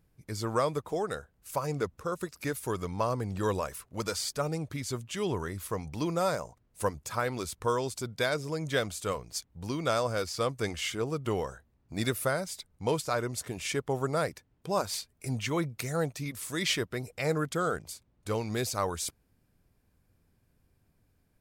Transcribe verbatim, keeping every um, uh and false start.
is around the corner. Find the perfect gift for the mom in your life with a stunning piece of jewelry from Blue Nile. From timeless pearls to dazzling gemstones, Blue Nile has something she'll adore. Need it fast? Most items can ship overnight. Plus, enjoy guaranteed free shipping and returns. Don't miss our... Sp-